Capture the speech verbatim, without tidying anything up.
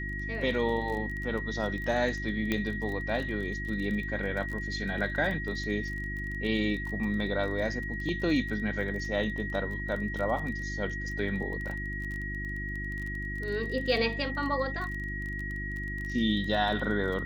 Chévere. Pero, pero pues ahorita estoy viviendo en Bogotá, yo estudié mi carrera profesional acá, entonces eh, como me gradué hace poquito y pues me regresé a intentar buscar un trabajo, entonces ahorita estoy en Bogotá. Mm, ¿Y tienes tiempo en Bogotá? Sí, ya alrededor